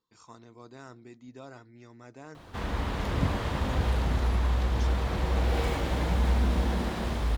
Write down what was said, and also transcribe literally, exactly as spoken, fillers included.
خانواده‌ام به دیدارم می آمدند